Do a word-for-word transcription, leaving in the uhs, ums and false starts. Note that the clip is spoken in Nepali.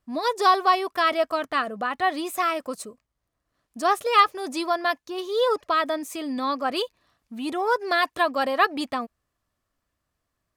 म जलवायु कार्यकर्ताहरूबाट रिसाएको छु जसले आफ्नो जीवनमा केही उत्पादनशील नगरी विरोध मात्र गरेर बिताउँछन्।